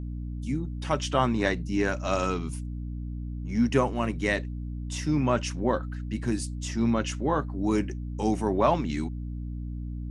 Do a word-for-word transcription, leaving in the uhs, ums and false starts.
you touched on the idea of you don't want to get too much work because too much work would overwhelm you.